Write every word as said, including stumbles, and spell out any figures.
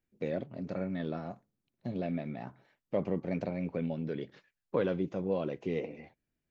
per entrare nella, nella M M A, proprio per entrare in quel mondo lì. Poi la vita vuole che